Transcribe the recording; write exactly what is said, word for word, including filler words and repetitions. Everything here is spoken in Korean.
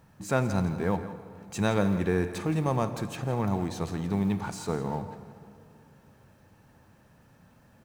일산 사는데요. 지나가는 길에 천리마마트 촬영을 하고 있어서 이동희님 봤어요.